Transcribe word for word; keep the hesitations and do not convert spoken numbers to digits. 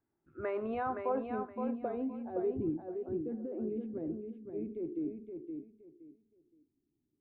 Mania for simplifying everything, answered the Englishman, irritated.